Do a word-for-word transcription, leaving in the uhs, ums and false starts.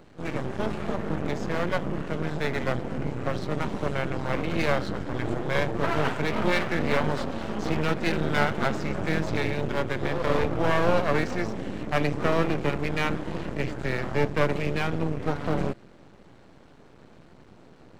Bueno, poco porque se habla justamente de que las personas con anomalías o con enfermedades poco frecuentes, digamos, si no tienen una asistencia y un tratamiento adecuado, a veces al Estado le terminan este, determinando un costo muy